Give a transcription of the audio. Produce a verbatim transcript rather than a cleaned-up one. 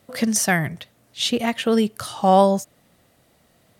concerned. She actually calls